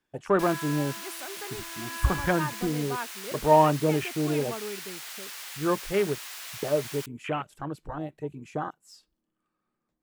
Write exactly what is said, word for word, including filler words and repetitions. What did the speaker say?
Like Troy Brown Junior, Troy Brown Junior, LeBron, Dennis Schroeder. Like, you're okay with Bev taking shots, Thomas Bryant taking shots.